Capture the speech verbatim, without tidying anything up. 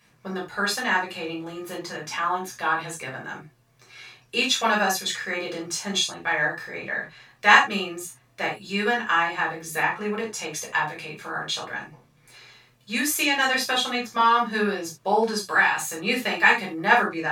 when the person advocating leans into the talents God has given them. Each one of us was created intentionally by our Creator. That means that you and I have exactly what it takes to advocate for our children. You see another special needs mom who is bold as brass, and you think, I could never be that